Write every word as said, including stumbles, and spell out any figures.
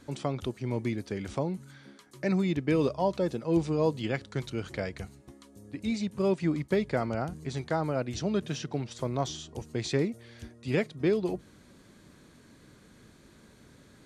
ontvangt op je mobiele telefoon en hoe je de beelden altijd en overal direct kunt terugkijken. De Easy ProView I P-camera is een camera die zonder tussenkomst van N A S of P C direct beelden op